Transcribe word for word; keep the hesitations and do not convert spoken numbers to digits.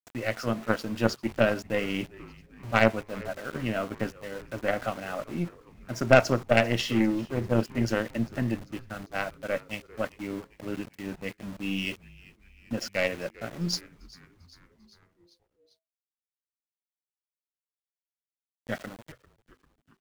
the excellent person just because they vibe with them better, you know, because they're because they have commonality. And so that's what that issue, those things are intended to combat, but I think like you alluded to, they can be misguided at times. Definitely.